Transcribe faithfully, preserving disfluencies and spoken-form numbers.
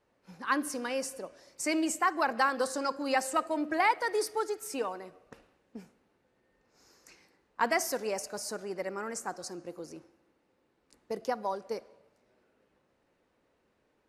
Anzi, maestro, se mi sta guardando sono qui a sua completa disposizione. Adesso riesco a sorridere, ma non è stato sempre così. Perché a volte